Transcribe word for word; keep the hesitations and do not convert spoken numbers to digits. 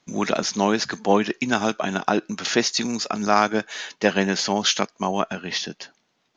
wurde als neues Gebäude innerhalb einer alten Befestigungsanlage der Renaissance-Stadtmauer errichtet.